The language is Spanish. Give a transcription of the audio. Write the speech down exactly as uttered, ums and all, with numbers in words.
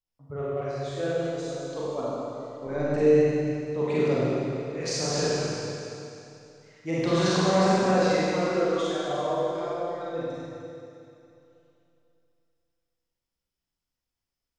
Pero para esta ciudad que está en el top one. Obviamente Tokio también está cerca. Y entonces, ¿cómo hacen para decidir cuál de los dos queda? ¿Papá o Japón finalmente?